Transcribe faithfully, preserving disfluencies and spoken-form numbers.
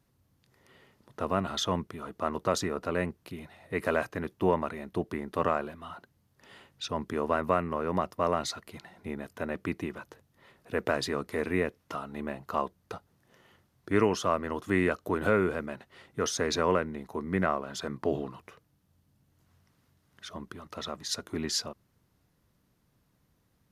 Mutta vanha Sompio ei pannut asioita lenkkiin, eikä lähtenyt tuomarien tupiin torailemaan. Sompio vain vannoi omat valansakin niin, että ne pitivät. Repäisi oikein riettaan nimen kautta. Piru saa minut viiä kuin höyhemen, jos ei se ole niin kuin minä olen sen puhunut. Sompion tasavissa kylissä